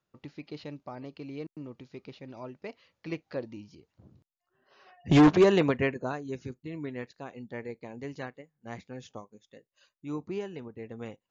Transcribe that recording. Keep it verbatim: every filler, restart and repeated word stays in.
Notification पाने के लिए नोटिफिकेशन ऑल पे क्लिक कर दीजिए। यूपीएल लिमिटेड का ये फिफ्टीन मिनट्स का इंटरडे कैंडल चार्ट है national stock exchange. UPL limited में